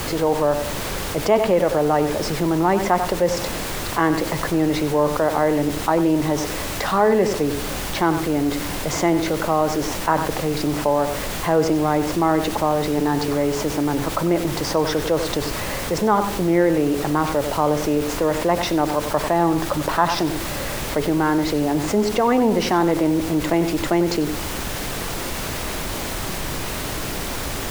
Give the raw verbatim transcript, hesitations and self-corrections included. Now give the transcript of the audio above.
did over a decade of her life as a human rights activist and a community worker. Eileen has tirelessly championed essential causes, advocating for housing rights, marriage equality and anti-racism, and her commitment to social justice is not merely a matter of policy, it's the reflection of her profound compassion for humanity. And since joining the Seanad in, in twenty twenty,